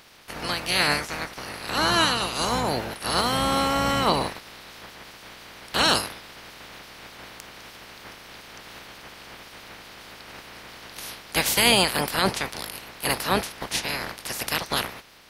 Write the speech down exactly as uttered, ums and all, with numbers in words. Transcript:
Like, yeah, exactly. Oh, oh, oh. Oh. They're sitting uncomfortably in a comfortable chair because they got a lot of